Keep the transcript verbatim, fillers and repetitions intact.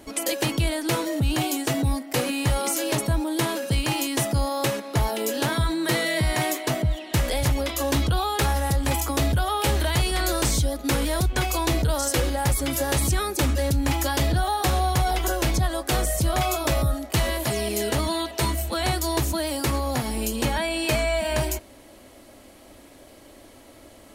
Sé que quieres lo mismo que yo. Y si ya estamos en la disco, bailame. Tengo el control para el descontrol. Traigan los shots, no hay autocontrol. Soy la sensación, siente mi calor. Aprovecha la ocasión que quiero tu fuego, fuego. Ay, ay, ay.